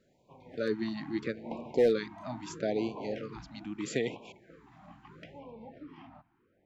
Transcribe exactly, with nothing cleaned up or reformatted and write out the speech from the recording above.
Like we, we can go like, oh we studying, yeah, don't ask me do this, eh.